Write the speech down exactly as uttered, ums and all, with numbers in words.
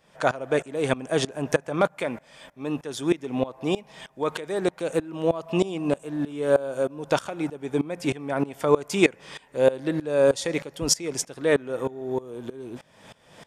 الكهرباء إليها من أجل أن تتمكن من تزويد المواطنين، وكذلك المواطنين اللي متخلدة بذمتهم يعني فواتير للشركة التونسية لاستغلال